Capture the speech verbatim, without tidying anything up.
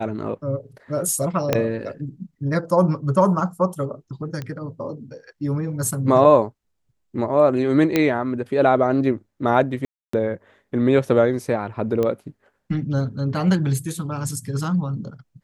فعلا اه. آه، لا الصراحة، آه، اللي هي بتقعد بتقعد معاك فترة بقى، تاخدها كده وتقعد يومين مثلا ما بتلعب. اه ما اه اليومين ايه يا عم، ده في العاب عندي معدي في ال مية وسبعين ساعه لحد دلوقتي. م- انت عندك بلاي ستيشن بقى على اساس كده صح ولا؟